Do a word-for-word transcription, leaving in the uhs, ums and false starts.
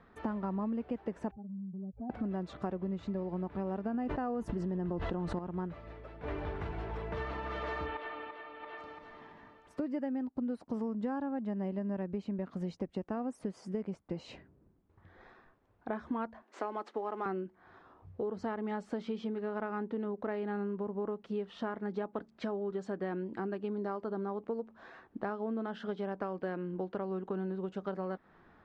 Кыргызстанга мамлекеттик сапар менен келатат. Мындан тышкары күн ичинде болгон окуялардан айтабыз. Биз менен болуп туруңуз угарман. Студияда мен Кундуз Кызылжарова жана Эленора Бешенбек кызы иштеп жатабыз. Сөз сизде, кесиптеш. Рахмат, саламатсызбы угарман. Орус армиясы шейшембиге караган түнү Украинанын борбору Киев шаарына жапырт чабуул жасады. Анда кеминде алты адам набыт болуп, дагы ондон ашыгы жарат алды. Бул тууралуу өлкөнүн өзгөчө кырдаалдар